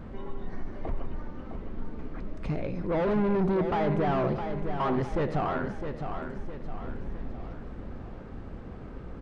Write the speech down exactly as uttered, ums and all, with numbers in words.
Okay, Rolling in the Deep by Adele on the sitar.